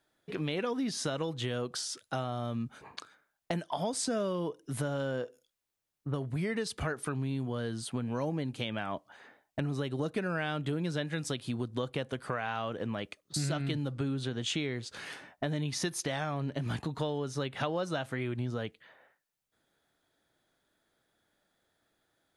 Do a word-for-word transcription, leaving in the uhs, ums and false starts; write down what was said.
made all these subtle jokes, um, and also the the weirdest part for me was when Roman came out and was like looking around, doing his entrance, like he would look at the crowd and like mm-hmm. suck in the boos or the cheers, and then he sits down, and Michael Cole was like, "How was that for you?" And he's like,